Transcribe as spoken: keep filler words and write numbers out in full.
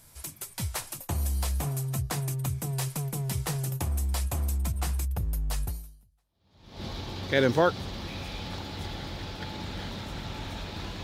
Okay, then park.